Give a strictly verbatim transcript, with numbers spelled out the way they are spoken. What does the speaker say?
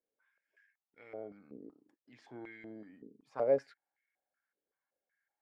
Hem, il se ça reste